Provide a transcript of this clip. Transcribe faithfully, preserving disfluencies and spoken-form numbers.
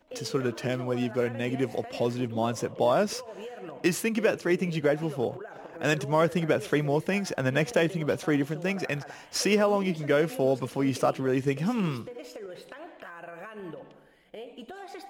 to sort of determine whether you've got a negative or positive mindset bias is think about three things you're grateful for. And then tomorrow think about three more things, and the next day think about three different things, and see how long you can go for before you start to really think, hmm,